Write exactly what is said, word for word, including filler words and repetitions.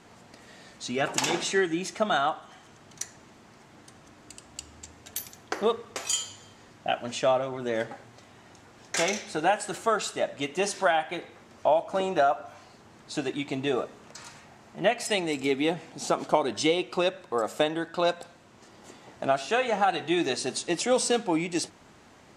So you have to make sure these come out. Whoop. That one shot over there. Okay, so that's the first step. Get this bracket all cleaned up so that you can do it. The next thing they give you is something called a J-clip or a fender clip. And I'll show you how to do this. It's, it's real simple. You just